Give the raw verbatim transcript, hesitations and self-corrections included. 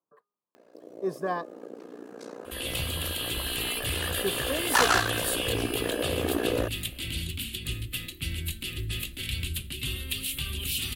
is that the things that